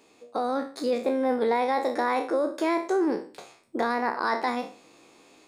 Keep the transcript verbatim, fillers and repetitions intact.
और कीर्तन में बुलाएगा तो गायक को क्या तुम गाना आता है?